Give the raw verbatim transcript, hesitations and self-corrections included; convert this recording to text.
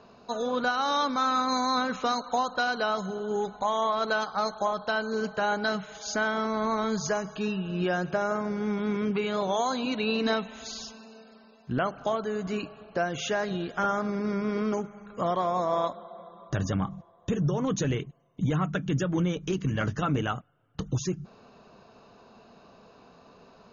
غلاما فقتله قال أقتلت نفسا زكية بغير نفس لقد جئت شيئا نكرا। तर्जमा, फिर दोनों चले यहाँ तक कि जब उन्हें एक लड़का मिला तो उसे